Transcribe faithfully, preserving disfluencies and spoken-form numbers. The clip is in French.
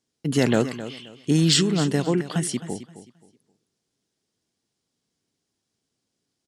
dialogue et y joue l'un des rôles principaux.